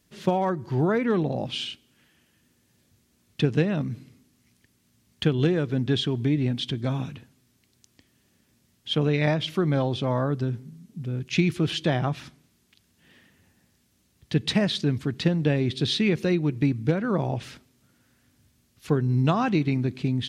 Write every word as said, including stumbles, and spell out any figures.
far greater loss to them to live in disobedience to God. So they asked for Melzar, the, the chief of staff, to test them for ten days to see if they would be better off for not eating the king's